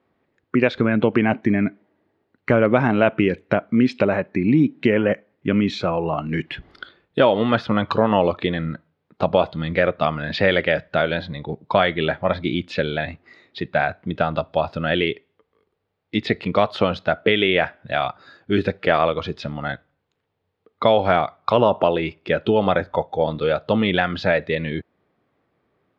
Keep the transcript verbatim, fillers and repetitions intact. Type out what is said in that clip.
pitäisikö meidän Topi Nättinen käydä vähän läpi, että mistä lähdettiin liikkeelle ja missä ollaan nyt? Joo, mun mielestä semmoinen kronologinen tapahtumien kertaaminen selkeyttää yleensä niin kuin kaikille, varsinkin itselleni, sitä, että mitä on tapahtunut. Eli itsekin katsoin sitä peliä ja yhtäkkiä alkoi sitten semmoinen kauhea kalapaliikki ja tuomarit kokoontui ja Tomi Lämsä ei tiennyt